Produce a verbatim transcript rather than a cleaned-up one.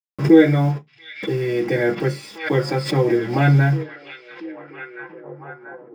Trueno, eh, tener pues fuerza sobrehumana.